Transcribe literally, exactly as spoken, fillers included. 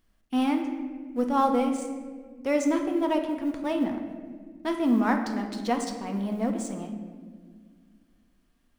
And, with all this, there is nothing that I can complain of, nothing marked enough to justify me in noticing it.